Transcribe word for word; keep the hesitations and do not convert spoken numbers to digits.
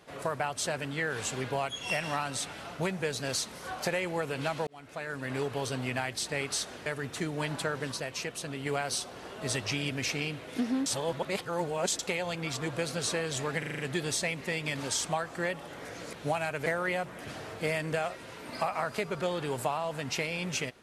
For about seven years, we bought Enron's wind business. Today, we're the number one player in renewables in the United States. Every two wind turbines that ships in the U S is a G E machine. Mm-hmm. So Baker was scaling these new businesses. We're going to do the same thing in the smart grid, one out of area, and uh, our capability to evolve and change.